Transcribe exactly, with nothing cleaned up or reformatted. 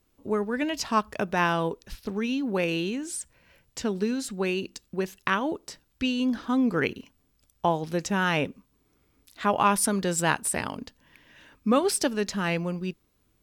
where we're going to talk about three ways to lose weight without being hungry all the time. How awesome does that sound? Most of the time when we